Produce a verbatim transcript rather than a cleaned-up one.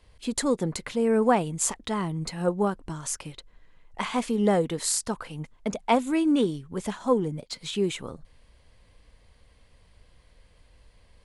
She told them to clear away and sat down to her work-basket, a heavy load of stocking and every knee with a hole in it as usual.